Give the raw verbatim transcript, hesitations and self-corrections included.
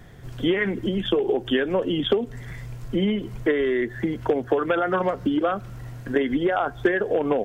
quién hizo o quién no hizo y eh, si conforme a la normativa debía hacer o no.